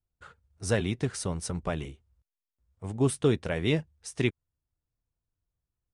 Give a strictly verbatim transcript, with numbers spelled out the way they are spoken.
залитых солнцем полей. В густой траве стрекотали